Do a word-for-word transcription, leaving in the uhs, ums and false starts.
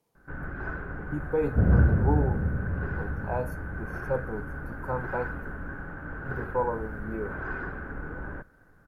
He paid for the wool and asked the shepherd to come back the following year.